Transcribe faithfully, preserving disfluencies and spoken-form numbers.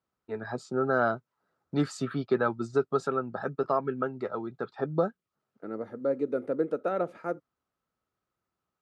يعني حاسس إن أنا نِفْسي فيه كده، وبالذات مثلًا باحب طعم المانجا أوي، أنت بتحبها؟ أنا باحبها جدًا. طَب أنت تعرف حد